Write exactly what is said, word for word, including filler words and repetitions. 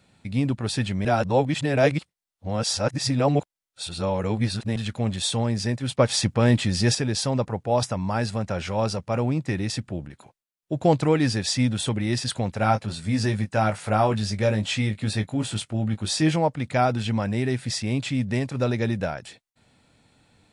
Seguindo o procedimento Wischnereg, com a Sadicilhomo, de condições entre os participantes e a seleção da proposta mais vantajosa para o interesse público. O controle exercido sobre esses contratos visa evitar fraudes e garantir que os recursos públicos sejam aplicados de maneira eficiente e dentro da legalidade.